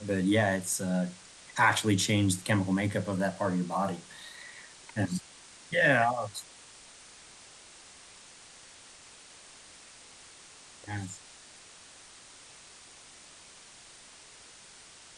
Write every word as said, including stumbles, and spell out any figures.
but yeah, it's uh, actually changed the chemical makeup of that part of your body. And yeah, oh, yeah.